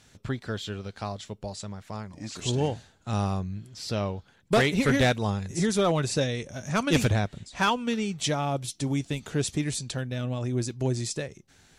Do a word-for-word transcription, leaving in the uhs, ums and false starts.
precursor to the college football semifinals. Interesting. Cool. Um, so but great here, for here, deadlines. Here's what I want to say: uh, how many, if it happens, how many jobs do we think Chris Petersen turned down while he was at Boise State?